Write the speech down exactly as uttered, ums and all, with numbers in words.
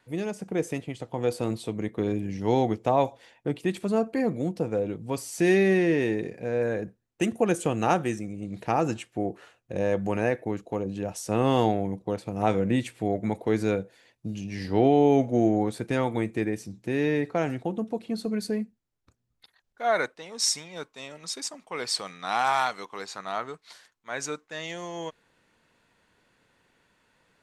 Vindo nessa crescente, a gente tá conversando sobre coisa de jogo e tal. Eu queria te fazer uma pergunta, velho. Você é, tem colecionáveis em, em casa, tipo, é, boneco de cole- de ação, colecionável ali, tipo, alguma coisa de de jogo? Você tem algum interesse em ter? Cara, me conta um pouquinho sobre isso aí. Cara, tenho sim, eu tenho. Não sei se é um colecionável, colecionável, mas eu tenho